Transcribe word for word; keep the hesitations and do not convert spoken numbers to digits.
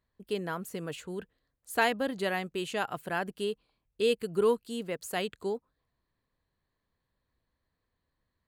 کے نام سے مشہور سائبر جرائم پیشہ افراد کے ایک گروہ کی ویب سائٹ کو